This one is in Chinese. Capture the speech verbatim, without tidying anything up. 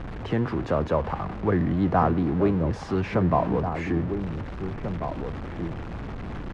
天主教教堂位于意大利威尼斯圣保罗区。